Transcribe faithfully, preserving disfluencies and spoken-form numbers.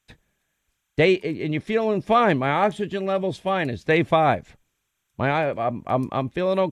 Day, and you're feeling fine. My oxygen level's fine. It's day five. My, I'm, I'm, I'm feeling